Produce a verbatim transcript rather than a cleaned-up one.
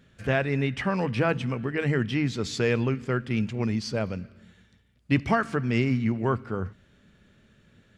that in eternal judgment, we're going to hear Jesus say in Luke thirteen twenty-seven, "Depart from me, you worker